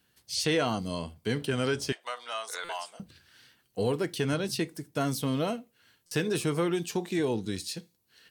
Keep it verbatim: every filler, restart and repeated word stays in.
Şey anı o. Benim kenara çekmem lazım evet. anı. Orada kenara çektikten sonra senin de şoförlüğün çok iyi olduğu için